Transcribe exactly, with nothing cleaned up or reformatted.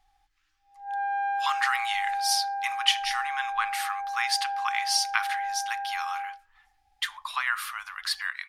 Wandering years, in which a journeyman went from place to place after his lekyar to acquire further experience.